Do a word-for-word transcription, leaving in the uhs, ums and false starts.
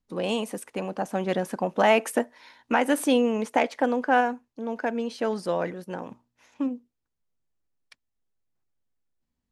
doenças que têm mutação de herança complexa, mas assim, estética nunca nunca me encheu os olhos não.